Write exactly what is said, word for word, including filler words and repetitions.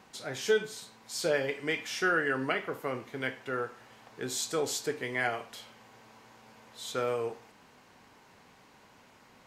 I should say, make sure your microphone connector is still sticking out. So